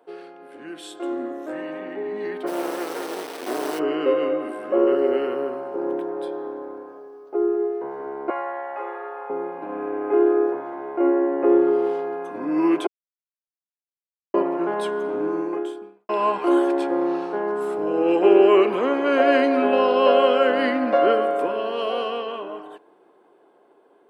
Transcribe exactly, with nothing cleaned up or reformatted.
Wirst du wieder geweckt. Gut Abend, gut Nacht, von Englein bewacht.